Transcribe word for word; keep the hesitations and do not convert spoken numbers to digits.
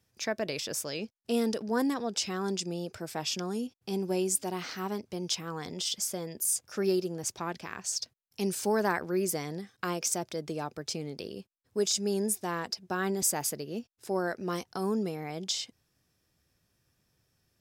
trepidatiously, and one that will challenge me professionally in ways that I haven't been challenged since creating this podcast. And for that reason, I accepted the opportunity, which means that by necessity, for my own marriage,